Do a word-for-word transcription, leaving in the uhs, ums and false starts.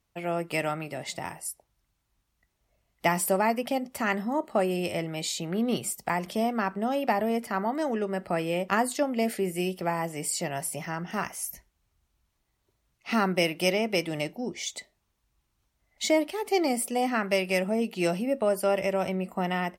را گرامی داشته است. دستاوردی که تنها پایه علم شیمی نیست، بلکه مبنایی برای تمام علوم پایه از جمله فیزیک و زیست شناسی هم هست. همبرگر بدون گوشت. شرکت نسله همبرگرهای گیاهی به بازار ارائه می کند